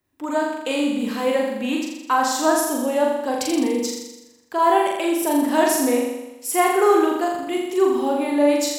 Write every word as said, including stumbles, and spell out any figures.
पूरक एहि बिहाड़िक बीच आश्वस्त होयब कठिन अछि कारण एहि सङ्घर्षमे सैकड़ो लोकक मृत्यु भऽ गेल अछि।